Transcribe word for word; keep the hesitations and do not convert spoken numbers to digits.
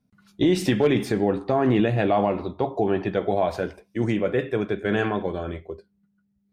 Eesti politsei poolt Taani lehel avaldatud dokumentide kohaselt juhivad ettevõtet Venemaa kodanikud.